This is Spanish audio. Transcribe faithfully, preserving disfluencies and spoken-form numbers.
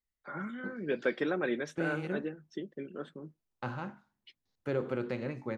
Ah, ¿verdad que la Marina está Pero, allá? Sí, tienes razón. ajá, pero, pero tengan en cuenta